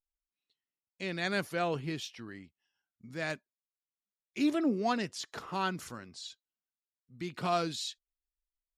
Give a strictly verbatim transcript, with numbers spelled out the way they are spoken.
in N F L history that even won its conference because